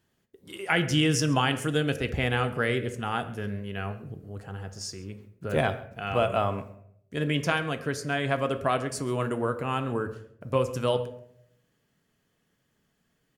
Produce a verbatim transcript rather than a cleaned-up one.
ideas in mind for them. If they pan out, great. If not, then, you know, we'll, we'll kind of have to see. But, yeah, um, but um, in the meantime, like Chris and I have other projects that we wanted to work on. We're both develop